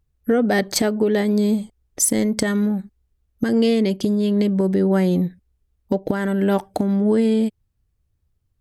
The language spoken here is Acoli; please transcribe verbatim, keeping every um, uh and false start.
Robert Chagulanyi Sentamu ma ng'ere ki nying ni Bobi Wine okwano lok kom wer